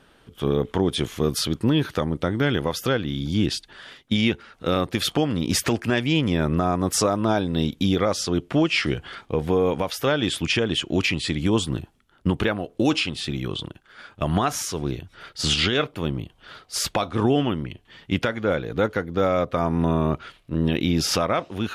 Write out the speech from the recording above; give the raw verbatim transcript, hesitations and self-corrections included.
против цветных там, и так далее в Австралии есть. И э, ты вспомни, и столкновения на национальной и расовой почве в, в Австралии случались очень серьезные. Ну, прямо очень серьезные, массовые, с жертвами, с погромами и так далее, да, когда там из араб... в их